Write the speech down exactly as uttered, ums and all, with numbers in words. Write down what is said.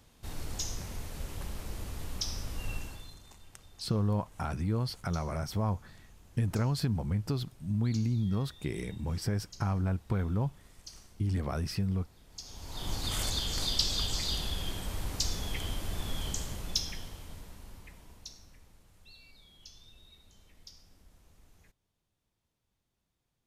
Solo a Dios alabarás. Wow. Entramos en momentos muy lindos que Moisés habla al pueblo y le va diciendo